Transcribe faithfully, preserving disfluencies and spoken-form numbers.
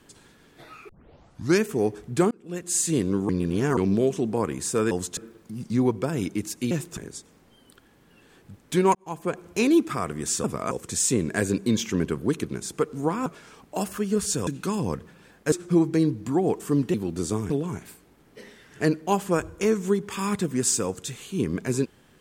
Therefore, don't let sin reign in your mortal body so that you obey its death. Do not offer any part of yourself to sin as an instrument of wickedness, but rather offer yourself to God as who have been brought from evil desire to life. And offer every part of yourself to him as an